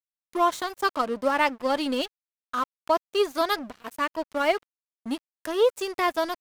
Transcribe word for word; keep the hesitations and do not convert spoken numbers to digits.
प्रशंसकहरूद्वारा गरिने आपत्तिजनक भाषाको प्रयोग निकै चिन्ताजनक